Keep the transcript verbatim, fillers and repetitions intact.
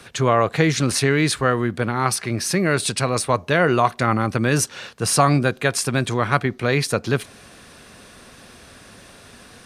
To our occasional series where we've been asking singers to tell us what their lockdown anthem is, the song that gets them into a happy place, that lifts